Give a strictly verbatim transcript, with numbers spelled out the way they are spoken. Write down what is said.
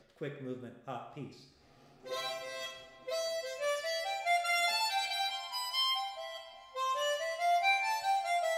quick movement hop piece.